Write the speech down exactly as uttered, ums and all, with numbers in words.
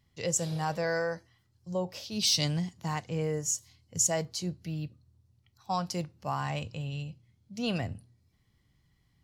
is another location that is said to be haunted by a demon.